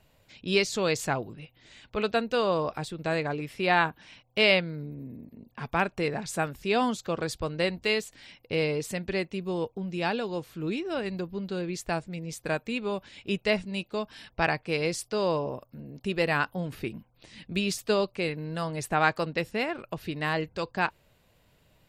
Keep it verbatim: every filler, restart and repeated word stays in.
E iso é saúde. Polo tanto, a Xunta de Galicia, eh, a parte das sancións correspondentes, eh, sempre tivo un diálogo fluido dende o punto de vista administrativo e técnico para que isto tivera un fin. Visto que non estaba a acontecer, ao final toca